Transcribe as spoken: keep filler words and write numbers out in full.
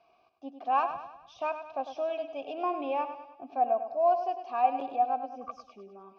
Die Grafschaft verschuldete immer mehr und verlor große Teile ihrer Besitztümer.